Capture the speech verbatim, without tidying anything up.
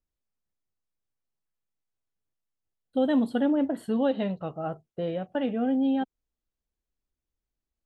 そう、でもそれもやっぱりすごい変化があって、やっぱり料理人や、